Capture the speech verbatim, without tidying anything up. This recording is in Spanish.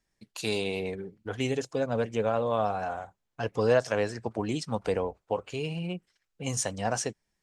que los líderes puedan haber llegado a- al poder a través del populismo, pero ¿por qué ensañarse